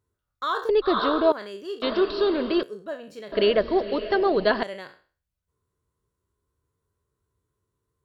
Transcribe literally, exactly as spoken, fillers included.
ఆధునిక జూడో అనేది జుజుట్సు నుండి ఉద్భవించిన క్రీడకు ఉత్తమ ఉదాహరణ.